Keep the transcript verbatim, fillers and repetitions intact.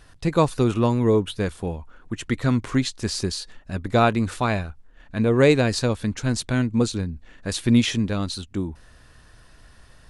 Take off those long robes, therefore, which become priestesses and beguiling fire, and array thyself in transparent muslin, as Phoenician dancers do.